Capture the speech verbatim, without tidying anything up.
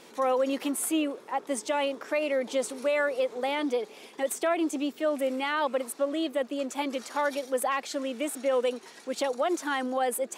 And you can see at this giant crater just where it landed. Now it's starting to be filled in now, but it's believed that the intended target was actually this building, which at one time was a